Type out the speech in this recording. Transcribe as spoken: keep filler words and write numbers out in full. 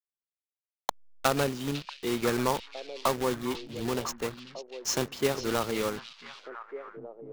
à Malvine et également avoyer du monastère Saint-Pierre de la Réole.